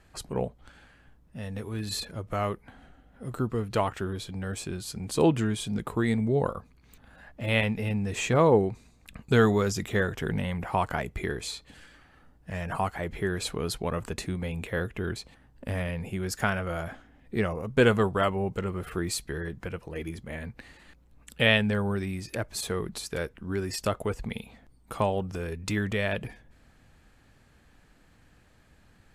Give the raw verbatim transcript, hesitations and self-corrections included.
hospital, and it was about a group of doctors and nurses and soldiers in the Korean War. And in the show, there was a character named Hawkeye Pierce, and Hawkeye Pierce was one of the two main characters, and he was kind of a, you know, a bit of a rebel, a bit of a free spirit, bit of a ladies' man. And there were these episodes that really stuck with me called the Dear Dad